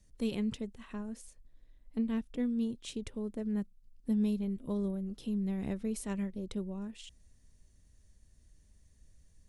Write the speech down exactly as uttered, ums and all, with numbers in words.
They entered the house, and after meat she told them that the maiden Olwen came there every Saturday to wash.